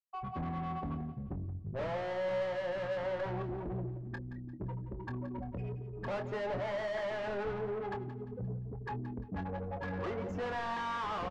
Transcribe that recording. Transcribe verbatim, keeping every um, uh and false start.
Touching hands, reaching out.